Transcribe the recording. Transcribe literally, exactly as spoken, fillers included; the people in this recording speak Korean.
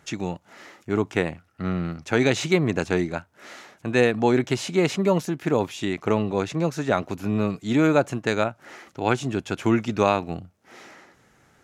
치고 요렇게 음, 저희가 시계입니다. 저희가. 근데 뭐 이렇게 시계에 신경 쓸 필요 없이 그런 거 신경 쓰지 않고 듣는 일요일 같은 때가 또 훨씬 좋죠. 졸기도 하고.